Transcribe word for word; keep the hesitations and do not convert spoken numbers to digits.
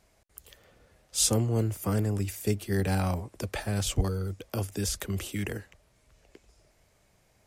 Someone finally figured out the password of this computer.